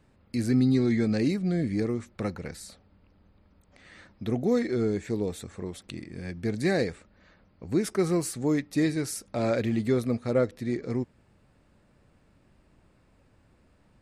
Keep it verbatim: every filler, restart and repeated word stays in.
и заменил ее наивную веру в прогресс. Другой э, философ русский, э, Бердяев, высказал свой тезис о религиозном характере русского